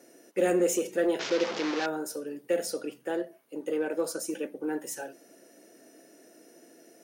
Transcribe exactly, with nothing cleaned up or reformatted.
Grandes y extrañas flores temblaban sobre el terso cristal entre verdosas y repugnantes algas.